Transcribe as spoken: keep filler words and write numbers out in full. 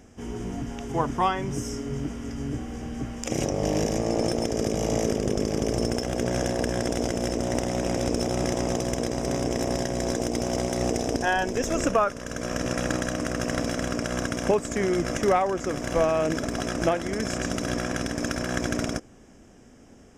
Four primes. And this was about close to two hours of uh, not used.